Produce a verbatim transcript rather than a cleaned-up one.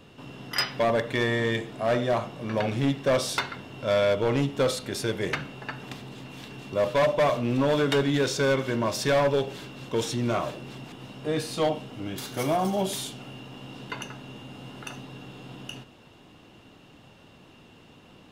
para que haya lonjitas eh, bonitas que se ven. La papa no debería ser demasiado cocinada. Eso mezclamos.